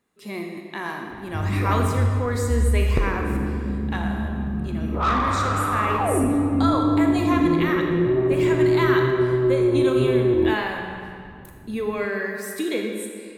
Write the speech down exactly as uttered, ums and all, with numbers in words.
Can, um, you know, house your courses. They have, um, you know, your membership sites. Oh, and they have an app. They have an app that, you know, your uh, your students